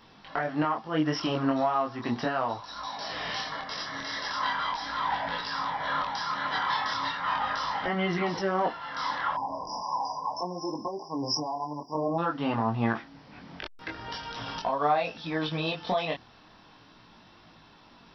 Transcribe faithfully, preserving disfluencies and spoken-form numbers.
I have not played this game in a while, as you can tell. And as you can tell, I'm going to take a break from this now, and I'm going to play another game on here. Alright, here's me playing it.